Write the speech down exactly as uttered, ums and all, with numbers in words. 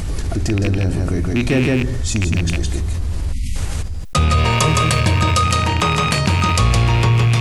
Until then, have a great weekend. See you next week.